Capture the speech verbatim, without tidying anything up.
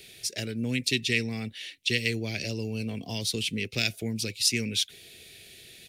at Anointed Jaylon, J A Y L O N, on all social media platforms like you see on the screen.